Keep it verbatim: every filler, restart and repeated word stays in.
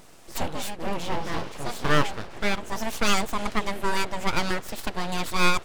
Coś różnych. Coś różnych. Bardzo wzruszające na pewno było, dużo emocji, szczególnie, że